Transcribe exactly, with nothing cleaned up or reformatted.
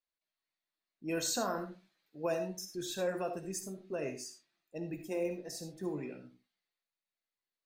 Your son went to serve at a distant place, and became a centurion.